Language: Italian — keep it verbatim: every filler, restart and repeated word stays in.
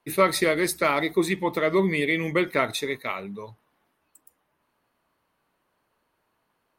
di farsi arrestare, così potrà dormire in un bel carcere caldo.